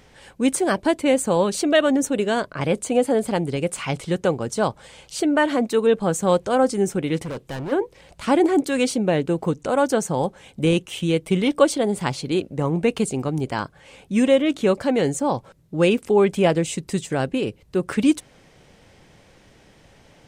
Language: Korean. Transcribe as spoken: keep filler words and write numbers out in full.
위층 아파트에서 신발 벗는 소리가 아래층에 사는 사람들에게 잘 들렸던 거죠. 신발 한쪽을 벗어 떨어지는 소리를 들었다면 다른 한쪽의 신발도 곧 떨어져서 내 귀에 들릴 것이라는 사실이 명백해진 겁니다. 유래를 기억하면서 Wait for the other shoe to drop이 또 그리